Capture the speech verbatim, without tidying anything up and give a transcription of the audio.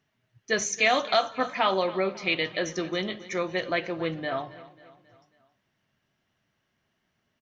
The scaled-up propeller rotated as the wind drove it like a windmill.